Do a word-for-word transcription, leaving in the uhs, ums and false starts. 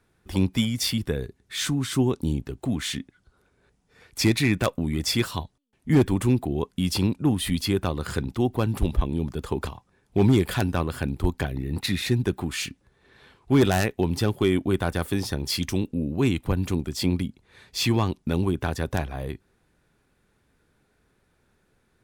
听第一期的书说你的故事。截至到五月七号，阅读中国已经陆续接到了很多观众朋友们的投稿，我们也看到了很多感人至深的故事。未来我们将会为大家分享其中五位观众的经历，希望能为大家带来